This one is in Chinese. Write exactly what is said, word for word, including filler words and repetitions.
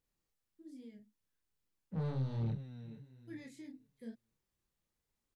东西，嗯，或者是